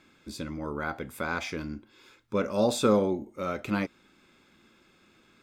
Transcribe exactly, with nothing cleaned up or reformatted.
in a more rapid fashion. But also, uh, can I